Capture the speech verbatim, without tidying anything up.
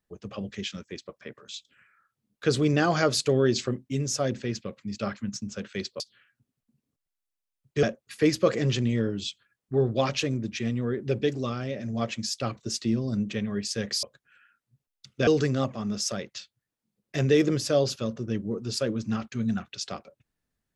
with the publication of the Facebook papers. Because we now have stories from inside Facebook, from these documents inside Facebook, that Facebook engineers were watching the January, the big lie and watching Stop the Steal and January sixth, that building up on the site. And they themselves felt that they were, the site was not doing enough to stop it.